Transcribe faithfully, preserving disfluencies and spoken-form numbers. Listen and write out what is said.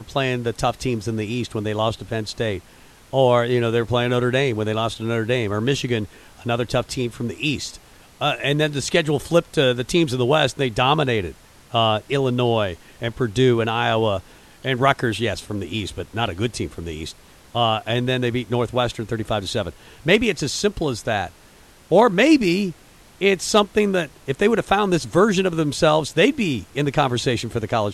playing the tough teams in the East when they lost to Penn State. Or, you know, they're playing Notre Dame when they lost to Notre Dame. Or Michigan, another tough team from the East. Uh, and then the schedule flipped to the teams in the West, and they dominated uh, Illinois and Purdue and Iowa and Rutgers, yes, from the East, but not a good team from the East. Uh, and then they beat Northwestern thirty-five to seven. Maybe it's as simple as that. Or maybe it's something that if they would have found this version of themselves, they'd be in the conversation for the college